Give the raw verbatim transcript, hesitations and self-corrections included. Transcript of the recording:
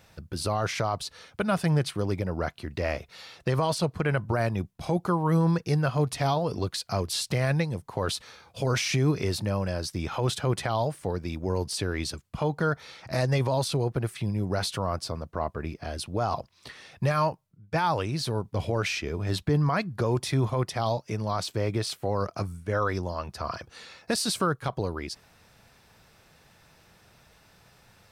the bazaar shops, but nothing that's really going to wreck your day. They've also put in a brand new poker room in the hotel. It looks outstanding. Of course, Horseshoe is known as the host hotel for the World Series of Poker, and they've also opened a few new restaurants on the property as well. Now, Bally's, or the Horseshoe, has been my go-to hotel in Las Vegas for a very long time. This is for a couple of reasons.